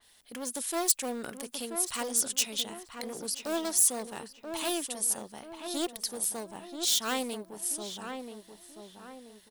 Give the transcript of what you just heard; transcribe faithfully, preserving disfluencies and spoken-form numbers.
It was the first room of the king's palace of treasure, and it was all of silver, paved with silver, heaped with silver, shining with silver.